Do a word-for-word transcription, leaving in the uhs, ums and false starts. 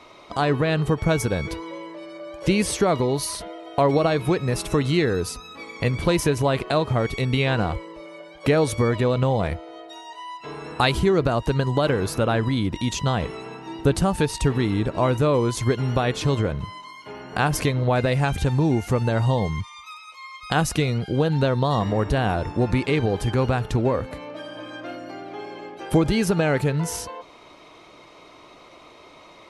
I ran for president. These struggles are what I've witnessed for years in places like Elkhart, Indiana, Galesburg, Illinois. I hear about them in letters that I read each night. The toughest to read are those written by children, asking why they have to move from their home, asking when their mom or dad will be able to go back to work. For these Americans,